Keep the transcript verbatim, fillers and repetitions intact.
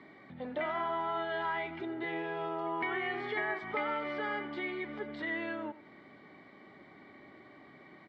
And all I can do is just pour some tea for two.